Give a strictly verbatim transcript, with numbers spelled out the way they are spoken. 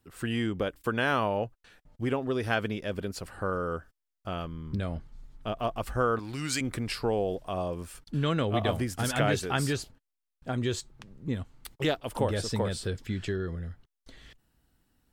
for you, but for now, we don't really have any evidence of her. Um, no. Uh, of her losing control of no, no, we uh, don't. Of these disguises. I'm, I'm just, I'm just, I'm just, you know. Yeah, of course, guessing of course. at the future or whatever.